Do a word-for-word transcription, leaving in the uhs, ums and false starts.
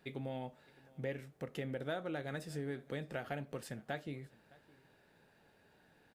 Y como ver, porque en verdad las ganancias se pueden trabajar en porcentaje.